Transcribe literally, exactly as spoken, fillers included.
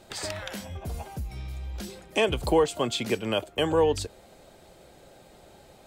And of course, once you get enough emeralds